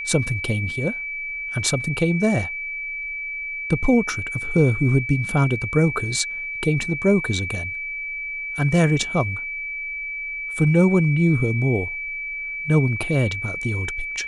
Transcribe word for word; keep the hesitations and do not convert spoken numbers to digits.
Something came here, and something came there. The portrait of her who had been found at the broker's came to the broker's again, and there it hung, for no one knew her more. No one cared about the old picture.